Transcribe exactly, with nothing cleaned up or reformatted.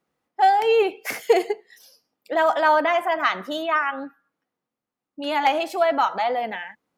เฮ้ย เรา เราได้สถานที่ยัง? มีอะไรให้ช่วยบอกได้เลยนะ